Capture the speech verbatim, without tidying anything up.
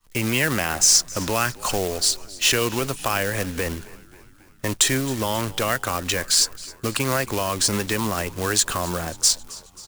A mere mass of black coals showed where the fire had been, and two long dark objects, looking like logs in the dim light, were his comrades.